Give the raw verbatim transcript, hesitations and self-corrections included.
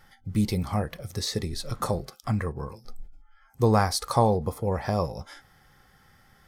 beating heart of the city's occult underworld. The last call before hell,